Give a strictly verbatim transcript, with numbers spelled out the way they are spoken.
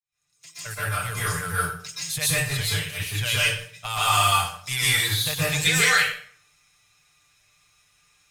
They're not here. Here. Sentencing, I should say, uh, is, they can hear it.